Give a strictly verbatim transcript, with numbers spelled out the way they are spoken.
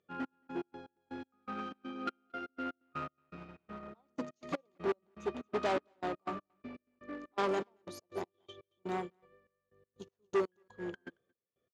Kötü bu dalgalar benden. Ağlamam bu seferler. Nereden? Yıkıldığında kumdan.